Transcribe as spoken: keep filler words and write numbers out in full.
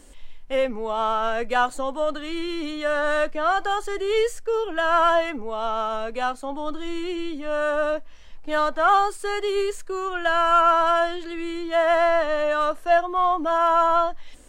Et moi, garçon Bondrille, qu'entends ce discours-là, et moi, garçon Bondrille, qui entend ce discours-là, je lui ai offert mon mât.